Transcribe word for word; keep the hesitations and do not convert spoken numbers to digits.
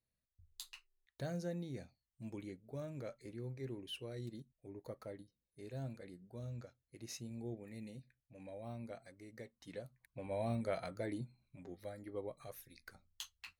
Tanzania mbu ly'eggwanga eryogera Oluswayiri olukakali era nga ly'eggwanga erisinga obunene mu mawanga ageegattira mu mawanga agali mu buvanjuba bwa Afrika.